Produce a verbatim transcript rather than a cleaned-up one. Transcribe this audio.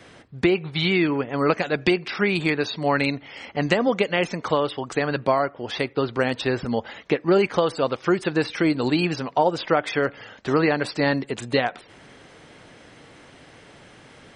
big view, and we're looking at a big tree here this morning. And then we'll get nice and close. We'll examine the bark. We'll shake those branches, and we'll get really close to all the fruits of this tree and the leaves and all the structure to really understand its depth.